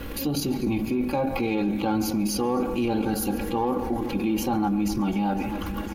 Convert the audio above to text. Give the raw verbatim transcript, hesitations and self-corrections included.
Esto significa que el transmisor y el receptor utilizan la misma llave.